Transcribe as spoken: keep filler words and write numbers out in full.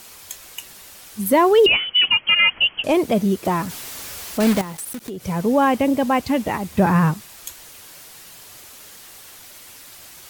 Zawiya ‘yan ɗariƙa wanda suke taruwa don gabatar da addu'a.